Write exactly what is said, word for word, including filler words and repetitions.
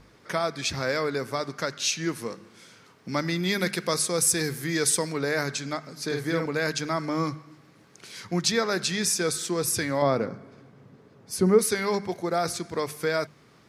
de Israel é levado cativa. Uma menina que passou a servir a sua mulher, de, servir a mulher de Naamã. Um dia ela disse à sua senhora: se o meu senhor procurasse o profeta,